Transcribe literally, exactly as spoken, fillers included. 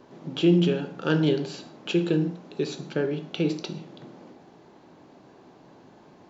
Ginger Onions Chicken IS very tasty